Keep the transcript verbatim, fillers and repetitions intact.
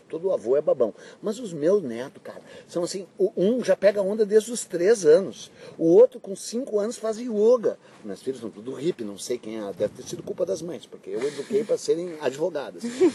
todo avô é babão. Mas os meus netos, cara, são assim, um já pega onda desde os três anos. O outro com cinco anos faz yoga. Meus filhos são tudo hippie, não sei quem é, deve ter sido culpa das mães, porque eu eduquei para serem advogadas.